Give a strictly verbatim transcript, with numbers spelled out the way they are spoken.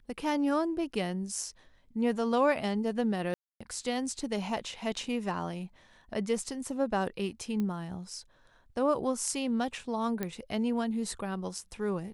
The canyon begins near the lower end of the meadow and extends to the Hetch Hetchy Valley, a distance of about eighteen miles, though it will seem much longer to anyone who scrambles through it.